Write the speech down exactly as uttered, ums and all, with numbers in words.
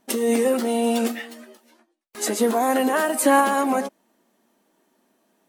do you mean? Said you're running out of time. What